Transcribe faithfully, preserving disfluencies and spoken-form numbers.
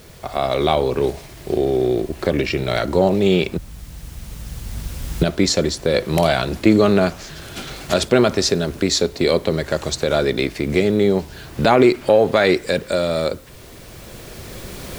Lauru u Krležinoj agoniji. Napisali ste Moja Antigona. Spremate se napisati o tome kako ste radili Ifigeniju. Da li ovaj